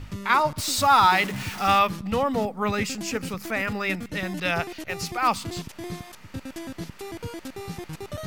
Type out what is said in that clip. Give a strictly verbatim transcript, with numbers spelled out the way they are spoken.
outside of normal relationships with family and and, uh, and spouses.